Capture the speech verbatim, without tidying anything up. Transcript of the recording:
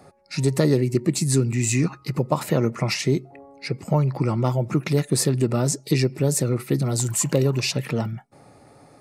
Je détaille avec des petites zones d'usure et pour parfaire le plancher, je prends une couleur marron plus claire que celle de base et je place des reflets dans la zone supérieure de chaque lame.